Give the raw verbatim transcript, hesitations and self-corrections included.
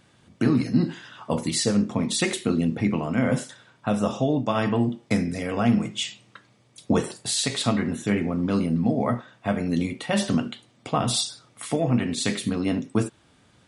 billion of the seven point six billion people on Earth have the whole Bible in their language, with six hundred thirty-one million more having the New Testament, plus four hundred six million with